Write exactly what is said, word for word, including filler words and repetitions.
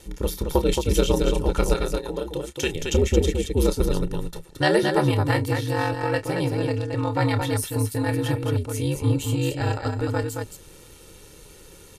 po prostu podejść i zażądać okazania dokumentów, czy nie? Czy musimy mieć uzasadniony powód? Należy pamiętać, że polecenie wylegitymowania przez funkcjonariusza policji musi odbywać